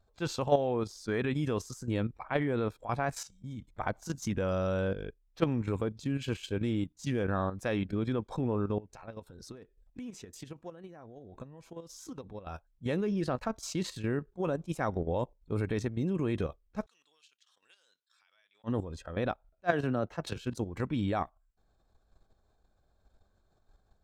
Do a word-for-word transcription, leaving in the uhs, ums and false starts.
这时候随着一九四四年八月的华沙起义，把自己的政治和军事实力基本上在与德军的碰撞之中砸了个粉碎。并且其实波兰地下国，我刚刚说四个波兰，严格意义上它其实波兰地下国就是这些民族主义者，它更多的是承认海外流亡政府的权威的，但是呢它只是组织不一样。